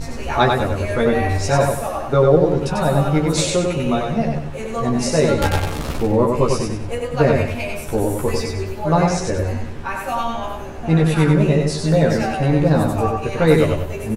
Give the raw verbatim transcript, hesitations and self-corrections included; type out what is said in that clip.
I felt afraid myself, though all the time he was stroking my head and saying, "Poor pussy, there, poor pussy, lie still." In a few minutes, Mary came down with the cradle.